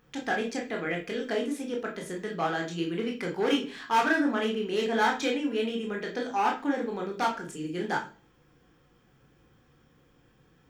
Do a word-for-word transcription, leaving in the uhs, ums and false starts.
தடைச்சட்ட வழக்கில் கைது செய்யப்பட்ட செந்தில் பாலாஜியை விடுவிக்க கோரி அவரது மனைவி மேகலா சென்னை உயர்நீதிமன்றத்தில் ஆட்கொணர்வு மனு தாக்கல் செய்திருந்தார்.